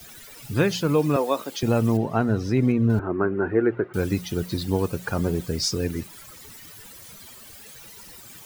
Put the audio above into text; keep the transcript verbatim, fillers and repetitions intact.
ושלום לאורחת שלנו, אנה זימין, המנהלת הכללית של התזמורת הקאמרית הישראלית.